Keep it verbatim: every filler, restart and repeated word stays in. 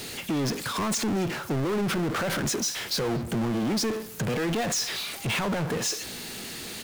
is constantly learning from your preferences. So the more you use it, the better it gets. And how about this?